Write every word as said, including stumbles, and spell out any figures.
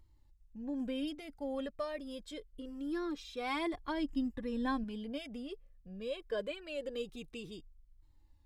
मुंबई दे कोल प्हाड़ियें च इन्नियां शैल हाइकिंग ट्रेलां मिलने दी में कदें मेद नेईं कीती ही।